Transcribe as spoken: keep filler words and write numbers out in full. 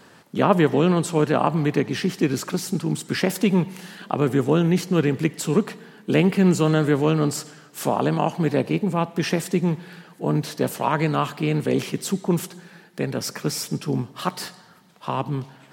Ja, wir wollen uns heute Abend mit der Geschichte des Christentums beschäftigen, aber wir wollen nicht nur den Blick zurücklenken, sondern wir wollen uns vor allem auch mit der Gegenwart beschäftigen und der Frage nachgehen, welche Zukunft denn das Christentum hat, haben